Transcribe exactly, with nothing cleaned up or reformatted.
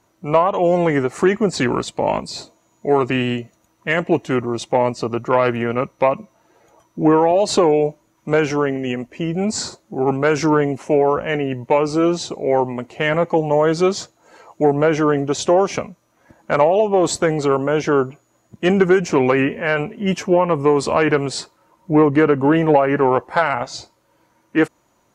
not only the frequency response or the amplitude response of the drive unit, but we're also measuring the impedance. We're measuring for any buzzes or mechanical noises. We're measuring distortion. And all of those things are measured individually, and each one of those items will get a green light or a pass if